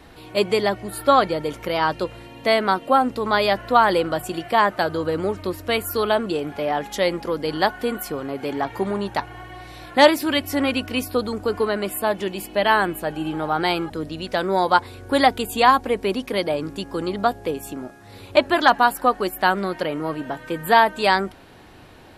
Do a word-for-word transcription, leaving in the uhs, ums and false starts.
e della custodia del creato, tema quanto mai attuale in Basilicata, dove molto spesso l'ambiente è al centro dell'attenzione della comunità. La risurrezione di Cristo dunque come messaggio di speranza, di rinnovamento, di vita nuova, quella che si apre per i credenti con il battesimo. E per la Pasqua quest'anno tra i nuovi battezzati anche